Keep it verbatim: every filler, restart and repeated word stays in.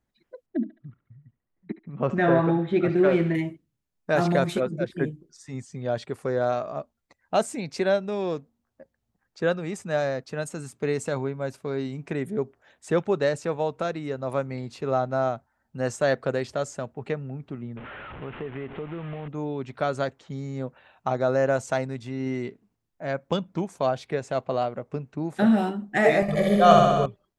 Nossa, Não, é, a mão chega a acho que, doer, né? é, A acho que a mão pior, chega a acho que, doer. sim, sim, acho que foi a, a- assim, tirando, tirando isso, né, tirando essas experiências ruins, mas foi incrível. Se eu pudesse, eu voltaria novamente lá na, nessa época da estação, porque é muito lindo. Você vê todo mundo de casaquinho, a galera saindo de, é, pantufa, acho que essa é a palavra, pantufa, Aham. É, é, no meio da é, rua.